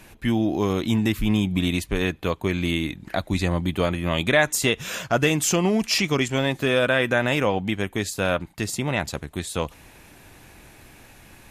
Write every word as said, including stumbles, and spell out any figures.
più eh, indefinibili rispetto a quelli a cui siamo abituati noi. Grazie ad Enzo Nucci, corrispondente della RAI da Nairobi, per questa testimonianza, per questo